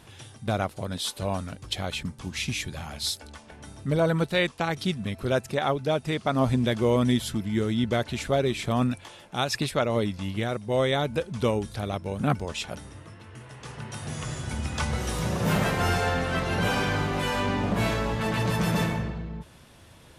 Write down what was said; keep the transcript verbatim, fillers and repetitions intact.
در افغانستان چشم پوشی شده است. ملل متحد تاکید می‌کند که عودت پناهندگان سوریایی به کشورشان از کشورهای دیگر باید داوطلبانه باشد.